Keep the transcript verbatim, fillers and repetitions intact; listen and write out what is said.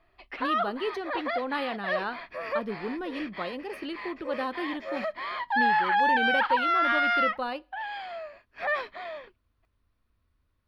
நீ பங்கி ஜம்பிங் போனாயா நாயா? அது உண்மையில் பயங்கர சிலிர்ப்பூட்டுவதாக இருக்கும். நீ ஒவ்வொரு நிமிடத்தையும் அனுபவித்திருப்பாய்.